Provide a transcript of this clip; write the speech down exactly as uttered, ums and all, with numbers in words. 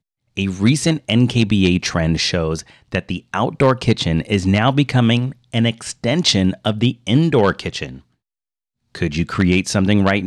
A recent N K B A trend shows that the outdoor kitchen is now becoming an extension of the indoor kitchen. Could you create something right